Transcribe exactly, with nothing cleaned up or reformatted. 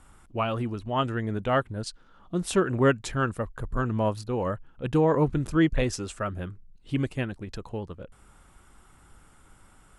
While he was wandering in the darkness, uncertain where to turn for Kapernaumov's door, a door opened three paces from him. He mechanically took hold of it.